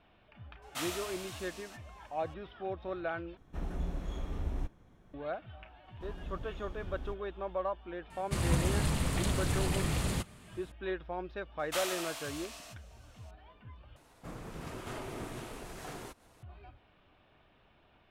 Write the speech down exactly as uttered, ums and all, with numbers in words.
ये जो इनिशिएटिव आजू स्पोर्ट्स और लैंड हुआ है, ये छोटे छोटे बच्चों को इतना बड़ा प्लेटफॉर्म दे रहे हैं। इन बच्चों को इस प्लेटफॉर्म से फ़ायदा लेना चाहिए।